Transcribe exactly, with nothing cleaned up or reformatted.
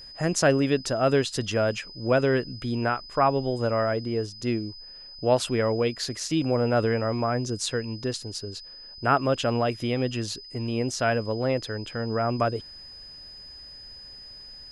Hence I leave it to others to judge, whether it be not probable that our ideas do, whilst we are awake, succeed one another in our minds at certain distances, not much unlike the images in the inside of a lantern turned round by the